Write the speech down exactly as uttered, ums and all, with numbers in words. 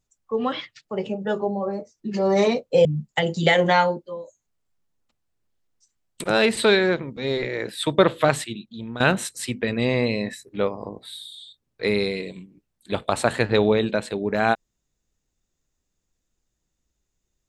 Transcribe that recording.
¿Cómo es, por ejemplo, cómo ves lo de eh, alquilar un auto? Ah, eso es eh, súper fácil y más si tenés los, eh, los pasajes de vuelta asegurados